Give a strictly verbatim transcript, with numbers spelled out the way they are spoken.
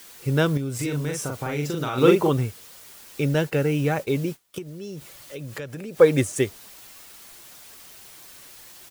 हिन म्यूज़ियम में सफ़ाई जो नालो ई कोन्हे, इन करे इहा एॾी किनी ऐं गदली पई ॾिसे।